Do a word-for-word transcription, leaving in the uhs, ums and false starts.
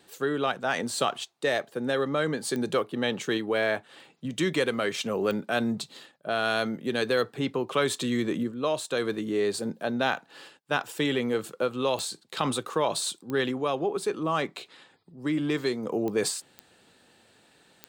through like that in such depth. And there are moments in the documentary where you do get emotional, and and um, you know, there are people close to you that you've lost over the years, and and that that feeling of of loss comes across really well. What was it like reliving all this?